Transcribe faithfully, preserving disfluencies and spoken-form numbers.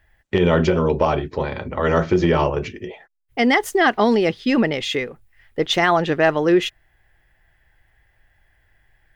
in our general body plan or in our physiology. And that's not only a human issue, the challenge of evolution.